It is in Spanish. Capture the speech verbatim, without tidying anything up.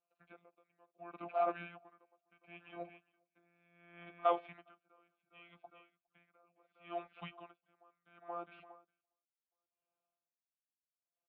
ya la verdad ni me acuerdo, sabía cuando era más pequeño. Eh, la U C I me esta vez sigue con el de graduación, fui con este man de Madrid.